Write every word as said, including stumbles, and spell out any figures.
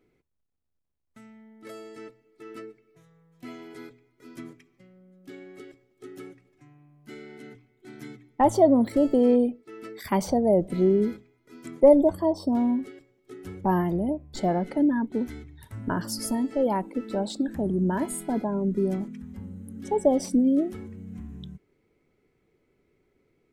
بچه دون خیلی خشه بدری؟ دل دو خشم؟ بله چرا که نبود، مخصوصا که یکی جاشنی خیلی مست دادم بیا. چه جاشنی؟